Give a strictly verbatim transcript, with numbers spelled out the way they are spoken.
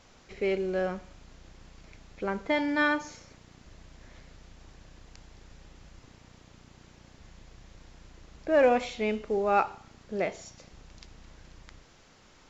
fil fl-antennas. Però shrimp huwa lest.